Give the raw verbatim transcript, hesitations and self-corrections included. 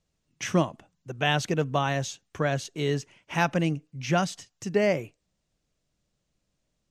Trump, the basket of bias press is happening just today.